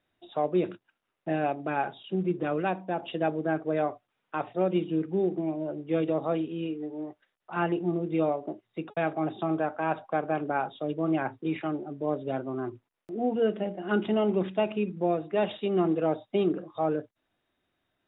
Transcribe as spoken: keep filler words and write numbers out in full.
سابق به سود دولت ضبط شده بودند و یا افراد زورگو جایدادهای اهل اونود یا سکه افغانستان را غصب کردن به صاحبان اصلیشان بازگردانند. او همچنان گفته که بازگشت ناندرا سینگ خالص